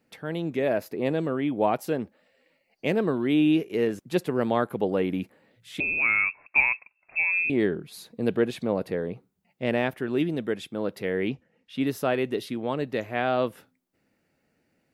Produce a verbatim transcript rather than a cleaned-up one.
Turning guest, Anna Marie Watson. Anna Marie is just a remarkable lady. She years in the British military, and after leaving the British military, she decided that she wanted to have